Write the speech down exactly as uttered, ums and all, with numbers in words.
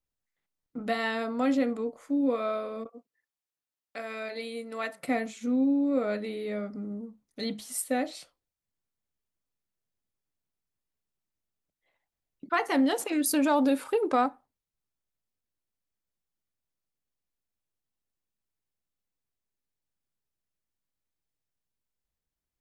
Ben, moi j'aime beaucoup euh, euh, les noix de cajou, euh, les, euh, les pistaches. Ouais, t'aimes bien ce, ce genre de fruits ou pas?